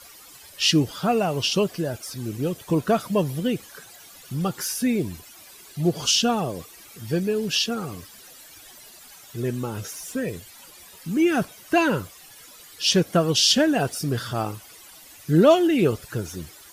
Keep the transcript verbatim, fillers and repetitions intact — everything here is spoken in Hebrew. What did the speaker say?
שאוכל להרשות לעצמי להיות כל כך מבריק, מקסים, מוכשר ומאושר. למעשה, מי אתה שתרשה לעצמך לא להיות כזה?